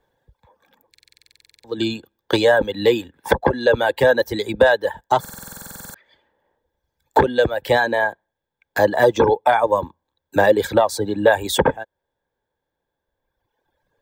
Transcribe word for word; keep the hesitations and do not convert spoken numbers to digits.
فضل قيام الليل، فكلما كانت العبادة أخ كلما كان الأجر أعظم مع الإخلاص لله سبحانه.